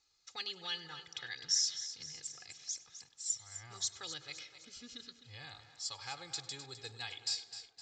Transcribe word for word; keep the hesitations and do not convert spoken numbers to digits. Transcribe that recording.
twenty-one nocturnes in his life, so that's wow. most prolific. Yeah, so having to do with the night.